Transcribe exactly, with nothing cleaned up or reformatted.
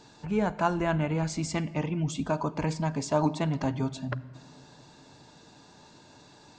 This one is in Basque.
Argia taldean ere hasi zen herri musikako tresnak ezagutzen eta jotzen.